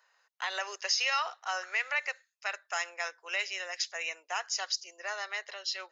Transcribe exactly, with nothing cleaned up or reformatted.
En la votació, el membre que pertanga al col·legi de l'expedientat s'abstindrà d'emetre el seu